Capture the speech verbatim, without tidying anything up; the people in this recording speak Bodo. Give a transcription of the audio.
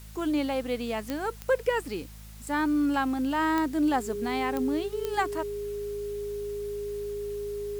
स्कुलनि लाइब्रेरिया जोबोद गाज्रि, जानला मोनला दोनलाजोबनाय आरो मैलाथार।